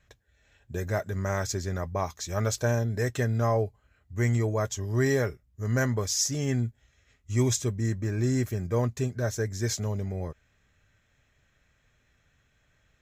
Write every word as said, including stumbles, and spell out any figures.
They got the masses in a box. You understand? They can now bring you what's real. Remember, seeing used to be believing. Don't think that's exists no anymore.